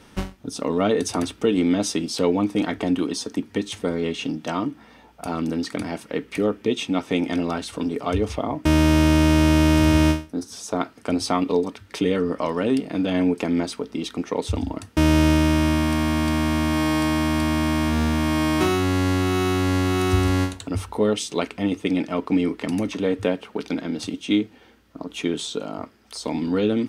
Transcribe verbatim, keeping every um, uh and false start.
That's alright, it sounds pretty messy. So one thing I can do is set the pitch variation down. Um, then it's going to have a pure pitch, nothing analyzed from the audio file. It's going to sound a lot clearer already, and then we can mess with these controls some more. And of course, like anything in Alchemy, we can modulate that with an M S E G. I'll choose uh, some rhythm.